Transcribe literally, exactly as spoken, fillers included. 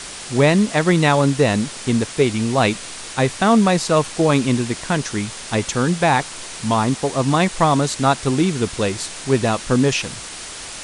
When, every now and then, in the fading light, I found myself going into the country, I turned back, mindful of my promise not to leave the place without permission.